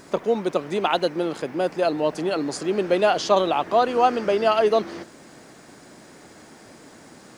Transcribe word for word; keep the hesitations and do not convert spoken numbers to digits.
تقوم بتقديم عدد من الخدمات للمواطنين المصريين، من بينها الشهر العقاري ومن بينها أيضا